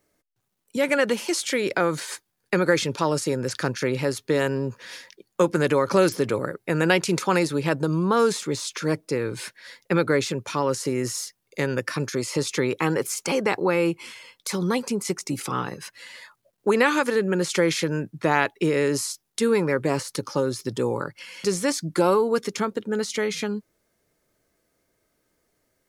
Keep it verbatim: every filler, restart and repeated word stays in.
Yaganna, the history of immigration policy in this country has been open the door, close the door. In the nineteen twenties, we had the most restrictive immigration policies in the country's history, and it stayed that way till nineteen sixty-five. We now have an administration that is doing their best to close the door. Does this go with the Trump administration?